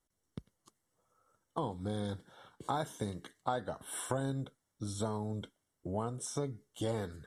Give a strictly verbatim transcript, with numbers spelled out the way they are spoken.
Oh man, I think I got friend zoned once again.